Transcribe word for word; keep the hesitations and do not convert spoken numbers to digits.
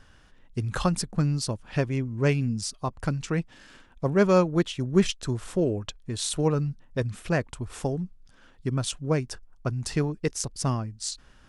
In consequence of heavy rains upcountry, a river which you wish to ford is swollen and flecked with foam. You must wait until it subsides.